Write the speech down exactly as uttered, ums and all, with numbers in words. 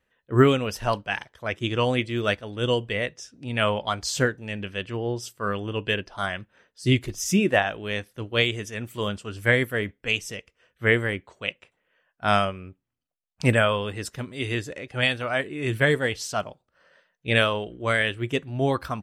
Ruin was held back. Like he could only do like a little bit, you know, on certain individuals for a little bit of time. So you could see that with the way his influence was very, very basic, very, very quick. Um, you know, his com- his commands are is very, very subtle. You know, whereas we get more complex